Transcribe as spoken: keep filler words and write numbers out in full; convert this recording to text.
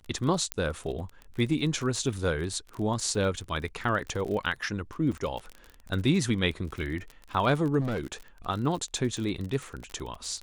It must, therefore, be the interest of those who are served by the character or action approved of, and these, we may conclude, however remote, are not totally indifferent to us.